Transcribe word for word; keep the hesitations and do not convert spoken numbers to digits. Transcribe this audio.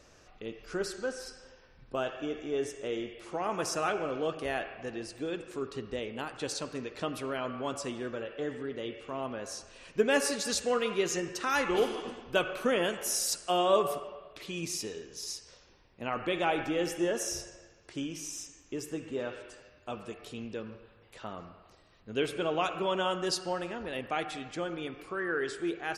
at Christmas, but it is a promise that I want to look at that is good for today, not just something that comes around once a year, but an everyday promise. The message this morning is entitled, The Prince of Pieces. And our big idea is this: peace is the gift of the kingdom come. Now, there's been a lot going on this morning. I'm going to invite you to join me in prayer as we ask